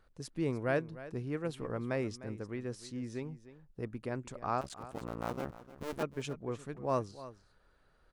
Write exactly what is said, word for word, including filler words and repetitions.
This being read, the hearers were amazed, and the readers ceasing, they began to ask of one another who that Bishop Wilfrid was.